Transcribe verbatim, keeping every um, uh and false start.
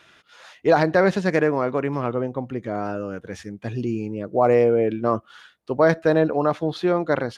Y la gente a veces se cree que un algoritmo es algo bien complicado, de trescientas líneas, whatever, no. Tú puedes tener una función que,